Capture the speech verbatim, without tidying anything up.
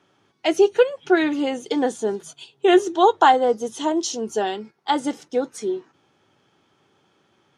As he couldn't prove his innocence, he was brought by the detention zone, as if guilty.